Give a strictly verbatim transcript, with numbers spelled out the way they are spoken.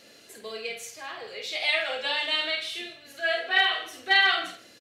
Yet stylish aerodynamic shoes that bounce, bounce.